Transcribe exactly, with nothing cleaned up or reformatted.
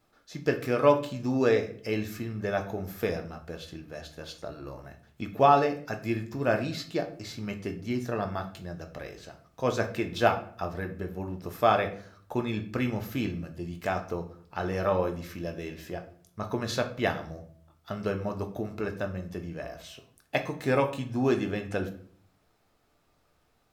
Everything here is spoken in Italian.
Sì, perché Rocky due è il film della conferma per Sylvester Stallone, il quale addirittura rischia e si mette dietro la macchina da presa, cosa che già avrebbe voluto fare con il primo film dedicato all'eroe di Filadelfia, ma come sappiamo andò in modo completamente diverso. Ecco che Rocky due diventa il